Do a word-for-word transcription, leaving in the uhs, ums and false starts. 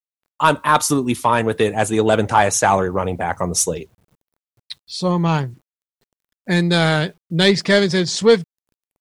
I'm absolutely fine with it as the eleventh highest salary running back on the slate. So am I. And uh, Nice Kevin said Swift